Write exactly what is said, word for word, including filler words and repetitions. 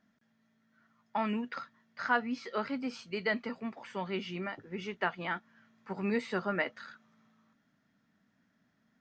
En outre, Travis aurait décidé d'interrompre son régime végétarien pour mieux se remettre.